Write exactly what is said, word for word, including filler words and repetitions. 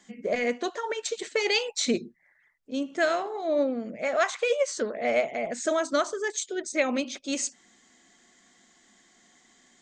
é totalmente diferente. Então, é, eu acho que é isso. É- é- são as nossas atitudes realmente que